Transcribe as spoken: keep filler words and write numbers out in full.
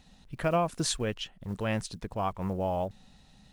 He cut off the switch and glanced at the clock on the wall.